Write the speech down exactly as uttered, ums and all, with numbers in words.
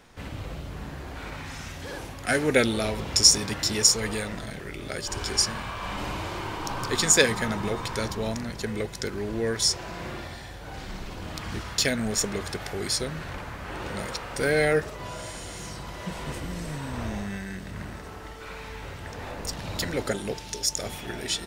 I would have loved to see the Keso again. I really like the Keso. You can say I kind of blocked that one. I can block the roars. You can also block the poison. Like there. You can block a lot of stuff really cheap.